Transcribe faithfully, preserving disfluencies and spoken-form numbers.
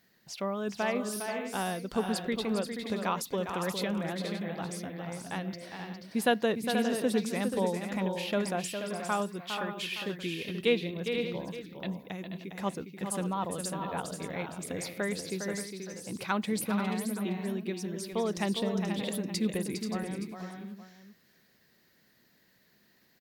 pastoral advice. Uh, the Pope was preaching about the gospel of the rich young man that we heard last Sunday, and he said that Jesus' example kind of shows us how the church should be engaging with people, and he calls it, it's a model of synodality, right? He says first Jesus encounters the man, he really gives him his full attention, and isn't too busy for him.